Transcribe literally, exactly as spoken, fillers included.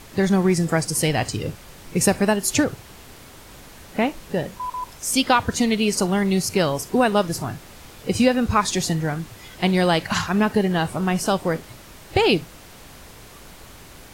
There's no reason for us to say that to you, except for that it's true. Okay? Good. Seek opportunities to learn new skills. Ooh, I love this one. If you have imposter syndrome and you're like, oh, I'm not good enough, I'm my self-worth. Babe,